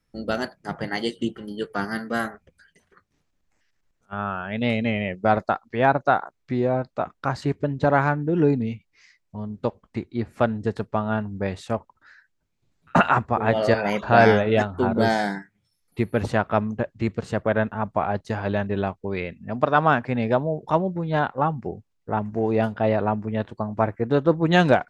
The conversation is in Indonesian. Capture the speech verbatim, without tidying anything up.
banget ngapain aja di penunjuk pangan bang. Nah, ini ini ini biar tak biar tak biar tak kasih pencerahan dulu ini untuk di event Jejepangan besok. Apa aja Boleh hal banget yang tuh harus bang. dipersiapkan dipersiapkan dan apa aja hal yang dilakuin. Yang pertama gini, kamu kamu punya lampu, lampu yang kayak lampunya tukang parkir itu tuh punya nggak?